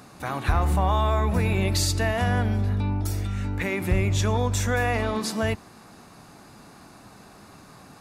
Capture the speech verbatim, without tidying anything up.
Found how far we extend, paved age-old trails laid